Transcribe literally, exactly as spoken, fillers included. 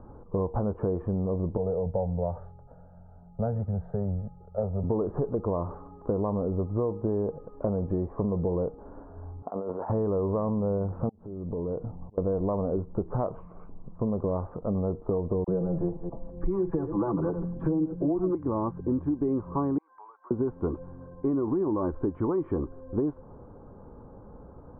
or penetration of the bullet or bomb blast. And as you can see, as the bullets hit the glass, the laminate has absorbed the energy from the bullet, and there's a halo around the centre of the bullet where the laminate is detached from the glass and absorbed all the energy. P S S laminate turns ordinary glass into being highly bullet resistant. In a real-life situation, this